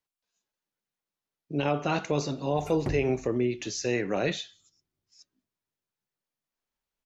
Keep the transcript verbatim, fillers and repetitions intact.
Now that was an awful thing for me to say, right?